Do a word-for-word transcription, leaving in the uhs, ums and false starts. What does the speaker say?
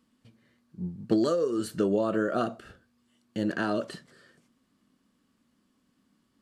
blows the water up and out